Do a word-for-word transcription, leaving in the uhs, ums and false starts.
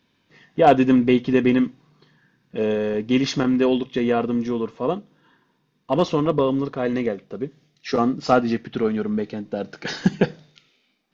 Ya dedim belki de benim e, gelişmemde oldukça yardımcı olur falan. Ama sonra bağımlılık haline geldi tabii. Şu an sadece pütür oynuyorum backend'de artık.